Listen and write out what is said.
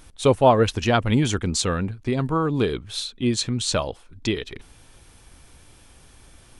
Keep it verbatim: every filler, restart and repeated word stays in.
So far as the Japanese are concerned, the Emperor lives, is himself deity.